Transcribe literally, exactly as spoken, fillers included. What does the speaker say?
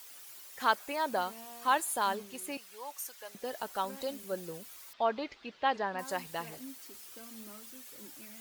ਖਾਤਿਆਂ ਦਾ ਹਰ ਸਾਲ ਕਿਸੇ ਯੋਗ ਸੁਤੰਤਰ ਅਕਾਊਂਟੈਂਟ ਵੱਲੋਂ ਆਡਿਟ ਕੀਤਾ ਜਾਣਾ ਚਾਹੀਦਾ ਹੈ।